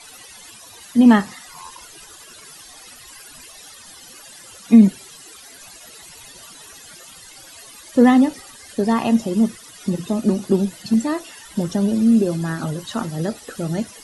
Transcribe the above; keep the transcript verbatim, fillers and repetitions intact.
Nhưng mà ừ. Thực ra nhá, thực ra em thấy một một trong đúng đúng chính xác một trong những điều mà ở lớp chọn và lớp thường ấy